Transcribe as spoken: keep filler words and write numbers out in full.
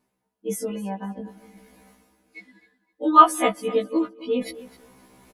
isolerade. Oavsett vilken uppgift